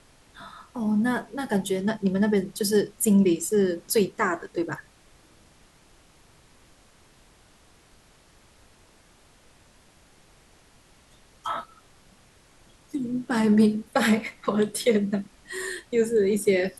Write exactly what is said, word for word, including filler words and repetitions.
哦，那那感觉那你们那边就是经理是最大的，对吧？明白明白，我的天呐，又是一些